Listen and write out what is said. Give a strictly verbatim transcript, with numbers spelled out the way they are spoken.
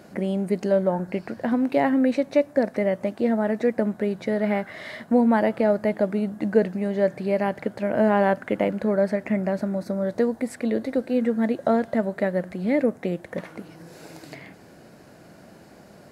Green with longitude, हम क्या हमेशा चेक करते रहते हैं कि हमारा जो टेम्परेचर है वो हमारा क्या होता है, कभी गर्मी हो जाती है, रात के रात के टाइम थोड़ा सा ठंडा सा मौसम हो जाता है। वो किसके लिए होती है? क्योंकि जो हमारी अर्थ है वो क्या करती है, रोटेट करती है।